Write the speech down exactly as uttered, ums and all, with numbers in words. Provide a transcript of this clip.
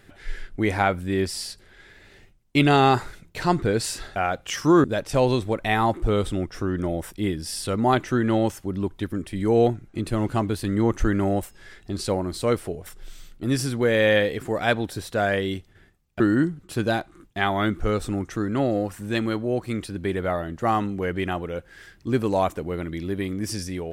We have this inner compass, uh, true, that tells us what our personal true north is. So my true north would look different to your internal compass and your true north, and so on and so forth. And this is where, if we're able to stay true to that, our own personal true north, then we're walking to the beat of our own drum. We're being able to live the life that we're going to be living. This is the